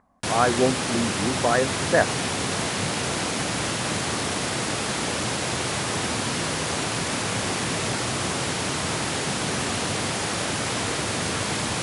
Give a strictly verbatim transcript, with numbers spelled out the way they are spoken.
I won't leave you by a step.